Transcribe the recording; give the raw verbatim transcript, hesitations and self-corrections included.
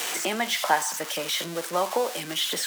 image classification with local image description.